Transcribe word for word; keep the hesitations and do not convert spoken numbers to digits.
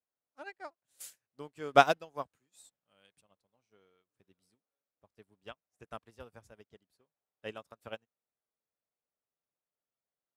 Ah d'accord. Donc euh, bah, hâte d'en voir plus. Euh, et puis en attendant, je vous fais des bisous. Portez-vous bien. C'était un plaisir de faire ça avec Calypso. Là, il est en train de faire une